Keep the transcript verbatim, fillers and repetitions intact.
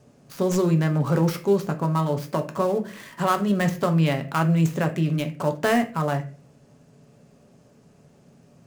slzujnému hrušku s takou malou stopkou. Hlavným mestom je administratívne Kotte, ale